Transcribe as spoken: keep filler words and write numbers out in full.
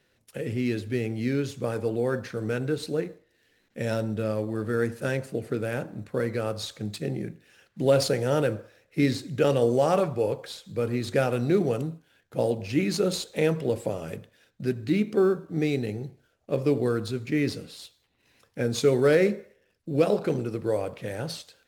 He is being used by the Lord tremendously, and uh, we're very thankful for that and pray God's continued blessing on him. He's done a lot of books, but he's got a new one called Jesus Amplified, the deeper meaning of the words of Jesus. And so, Ray, welcome to the broadcast.